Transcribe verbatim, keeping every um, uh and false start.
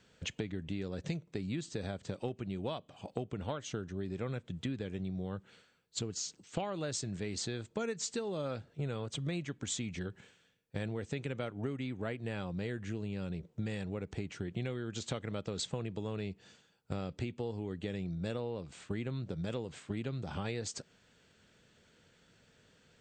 much bigger deal. I think they used to have to open you up, open heart surgery. They don't have to do that anymore. So it's far less invasive, but it's still a, you know, it's a major procedure. And we're thinking about Rudy right now, Mayor Giuliani. Man, what a patriot. You know, we were just talking about those phony baloney uh, people who are getting Medal of Freedom, the Medal of Freedom, the highest